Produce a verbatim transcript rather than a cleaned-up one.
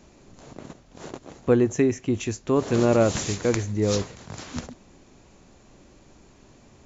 полицейские частоты на рации как сделать